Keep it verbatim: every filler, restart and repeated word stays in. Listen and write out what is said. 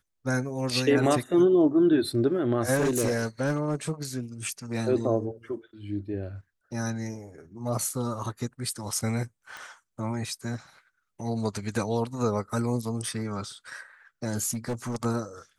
Ben orada Şey gerçekten Mahsa'nın olduğunu diyorsun değil mi? Mahsa evet ile. ya ben ona çok üzülmüştüm Evet yani. abi o çok üzücüydü ya. Yani Massa hak etmişti o sene ama işte olmadı. Bir de orada da bak Alonso'nun şeyi var. Yani Singapur'da